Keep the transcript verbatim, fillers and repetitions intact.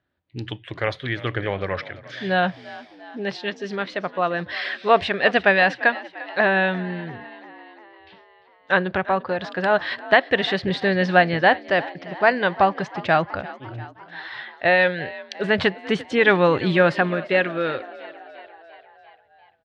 Ну, тут только растут, есть только велодорожки. Да. Начнется зима, все поплаваем. В общем, это повязка. Эм... А, ну про палку я рассказала. Таппер еще смешное название, да? Тэп. Это буквально палка-стучалка. Mm-hmm. Эм... Значит, тестировал ее самую первую